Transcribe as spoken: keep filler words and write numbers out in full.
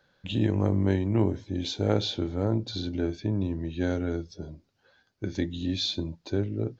Dagi amaynut yesɛa sebɛa n tezlatin yemgaraden deg yisental.